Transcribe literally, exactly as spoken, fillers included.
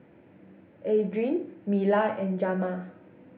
Adriene Mila and Jamar